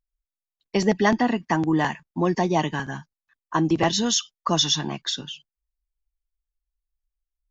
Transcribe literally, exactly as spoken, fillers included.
És de planta rectangular, molt allargada, amb diversos cossos annexos.